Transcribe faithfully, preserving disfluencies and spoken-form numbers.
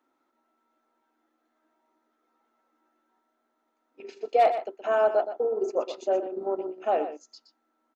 You forget the power that always watches over the Morning Post.